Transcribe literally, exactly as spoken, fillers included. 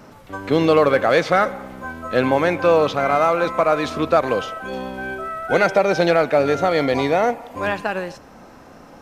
que un dolor de cabeza en momentos agradables para disfrutarlos. Buenas tardes, señora alcaldesa, bienvenida. Buenas tardes.